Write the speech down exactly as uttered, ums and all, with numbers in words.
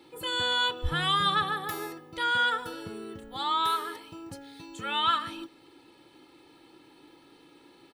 The pan died white, dry.